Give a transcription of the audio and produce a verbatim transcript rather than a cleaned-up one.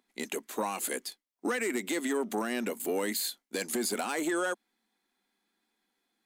into profit. Ready to give your brand a voice? Then visit I Hear Everything.